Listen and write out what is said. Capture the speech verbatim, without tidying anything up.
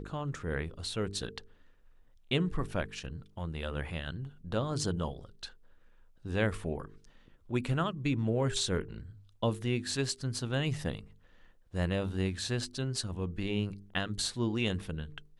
contrary asserts it. Imperfection, on the other hand, does annul it. Therefore, we cannot be more certain of the existence of anything than of the existence of a being absolutely infinite